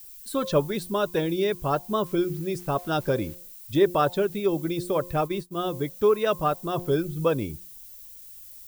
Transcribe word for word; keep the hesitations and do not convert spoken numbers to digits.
ઓગણીસો છવ્વીસમાં તેણીએ ફાતમા ફિલ્મ્સની સ્થાપના કરી, જે પાછળથી ઓગણીસો અઠ્ઠાવીસમાં વિક્ટોરિયા ફાતમા ફિલ્મ્સ બની.